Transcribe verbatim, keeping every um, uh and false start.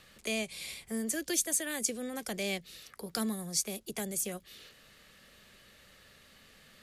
で、うん、ずっとひたすら自分の中でこう我慢をしていたんですよ。